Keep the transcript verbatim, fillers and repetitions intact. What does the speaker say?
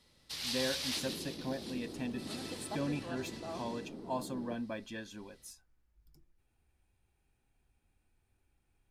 there and subsequently attended Stonyhurst College, also run by Jesuits.